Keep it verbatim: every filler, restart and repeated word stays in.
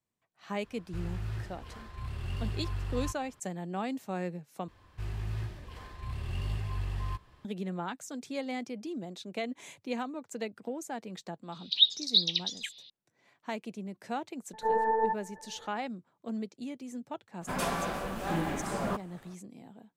Heike Dine Körting. Und ich begrüße euch zu einer neuen Folge vom Regine Marx. Und hier lernt ihr die Menschen kennen, die Hamburg zu der großartigen Stadt machen, die sie nun mal ist. Heike Dine Körting zu treffen, über sie zu schreiben und mit ihr diesen Podcast zu machen, ist für mich eine Riesenehre.